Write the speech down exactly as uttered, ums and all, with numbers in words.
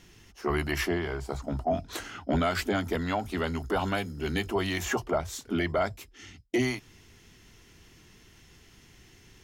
sur les déchets, ça se comprend. On a acheté un camion qui va nous permettre de nettoyer sur place les bacs et